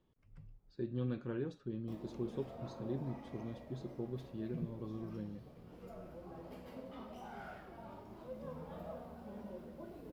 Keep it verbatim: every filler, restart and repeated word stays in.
Соединенное Королевство имеет и свой собственный солидный послужной список в области ядерного разоружения.